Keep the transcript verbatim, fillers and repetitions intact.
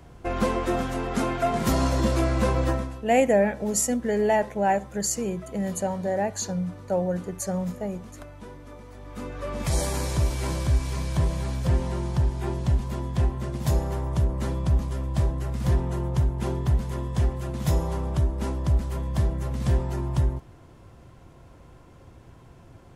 Later, we simply let life proceed in its own direction toward its own fate.